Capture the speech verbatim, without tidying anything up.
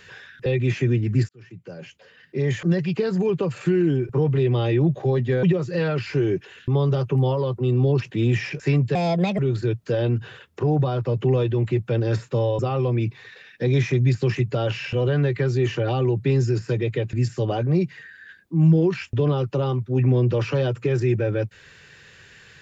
egészségügyi biztosítást. És nekik ez volt a fő problémájuk, hogy ugye az első mandátum alatt, mint most is, szinte megrögzötten próbálta tulajdonképpen ezt az állami egészségbiztosításra rendelkezésre álló pénzösszegeket visszavágni. Most Donald Trump úgymond a saját kezébe vett